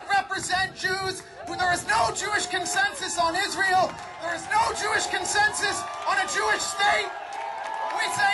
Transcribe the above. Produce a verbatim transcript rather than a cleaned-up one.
represent Jews. There is no Jewish consensus on Israel. There is no Jewish consensus on a Jewish state. We say